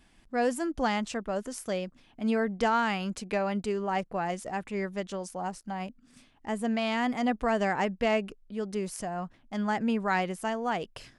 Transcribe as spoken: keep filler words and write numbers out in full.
Rose and Blanche are both asleep, and you are dying to go and do likewise after your vigils last night. As a man and a brother, I beg you'll do so, and let me ride as I like.